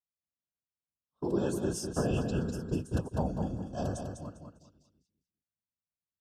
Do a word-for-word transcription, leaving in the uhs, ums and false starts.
Who is this stranger to speak the phone past one?